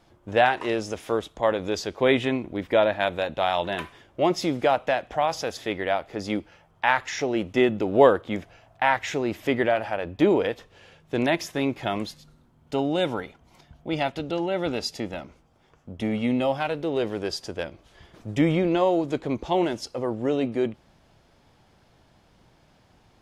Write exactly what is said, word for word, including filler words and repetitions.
That is the first part of this equation. We've got to have that dialed in. Once you've got that process figured out, because you actually did the work, you've actually figured out how to do it, the next thing comes delivery. We have to deliver this to them. Do you know how to deliver this to them? Do you know the components of a really good